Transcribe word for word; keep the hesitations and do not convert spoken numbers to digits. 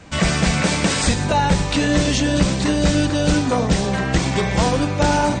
C'est pas que je te demande de prendre part